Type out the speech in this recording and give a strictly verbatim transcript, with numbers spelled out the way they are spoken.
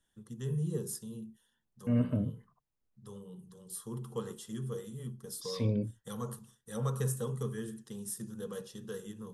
epidemia, assim, de Uhum. um, de um, de um surto coletivo aí, o pessoal. Sim. É uma, é uma questão que eu vejo que tem sido debatida aí